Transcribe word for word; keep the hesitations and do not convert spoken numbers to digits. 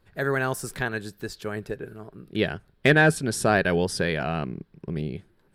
Everyone else is kind of just disjointed and all. Yeah. And as an aside, I will say, um, let me